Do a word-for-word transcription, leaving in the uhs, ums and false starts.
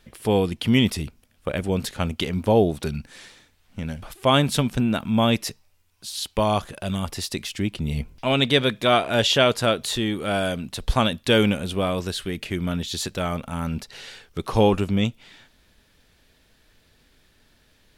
for the community, for everyone to kind of get involved and, you know, find something that might spark an artistic streak in you. I want to give a, a shout out to um, to Planet Donut as well this week, who managed to sit down and record with me.